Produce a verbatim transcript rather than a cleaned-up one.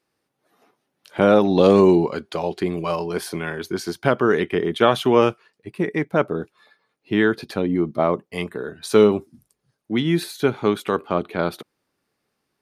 Hello, Adulting Well listeners. This is Pepper, aka Joshua, aka Pepper, here to tell you about Anchor. So, we used to host our podcast